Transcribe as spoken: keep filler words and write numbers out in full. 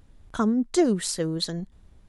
"Come do, Susan.